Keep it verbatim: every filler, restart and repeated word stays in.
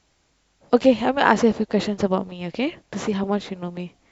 Okay, let me ask you a few questions about me, okay? To see how much you know me.